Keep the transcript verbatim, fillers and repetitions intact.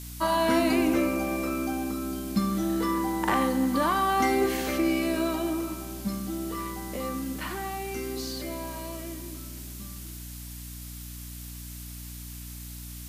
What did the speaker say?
And I feel impatient.